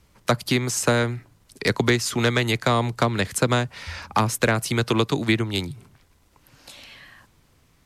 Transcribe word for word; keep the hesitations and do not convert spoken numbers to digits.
tak tím se jakoby suneme někam, kam nechceme a ztrácíme tohleto uvědomění.